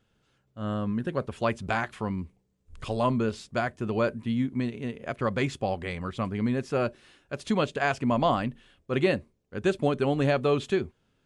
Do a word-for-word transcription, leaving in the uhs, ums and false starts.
Um, you think about the flights back from Columbus back to the West. Do you I mean after a baseball game or something? I mean, it's uh, that's too much to ask in my mind. But again, at this point, they only have those two.